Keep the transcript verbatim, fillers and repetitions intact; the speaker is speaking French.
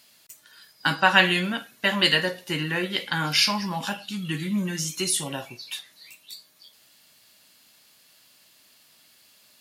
Un paralume permet d'adapter l'œil à un changement rapide de luminosité sur la route.